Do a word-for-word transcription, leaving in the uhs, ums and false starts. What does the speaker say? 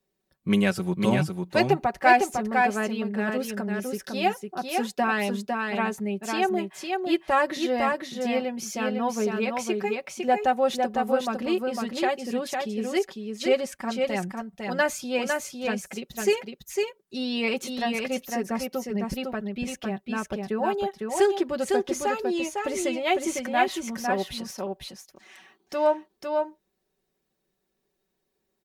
Меня зовут Том. Меня зовут Том. В этом подкасте, в этом подкасте мы говорим мы на русском, на русском языке, языке обсуждаем, обсуждаем разные, разные темы, темы и также, и также делимся, делимся новой лексикой, лексикой для того, чтобы, для того, вы, чтобы могли вы могли изучать русский язык, язык через, контент. через контент. У нас есть, У нас есть транскрипции, транскрипции, и эти и транскрипции, эти доступны при подписке на Патреоне. Ссылки будут в описании. Присоединяйтесь к нашему сообществу. Том, Том.